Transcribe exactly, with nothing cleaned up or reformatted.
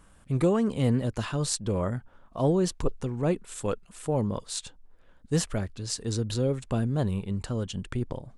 In going in at the house door, always put the right foot foremost. This practice is observed by many intelligent people.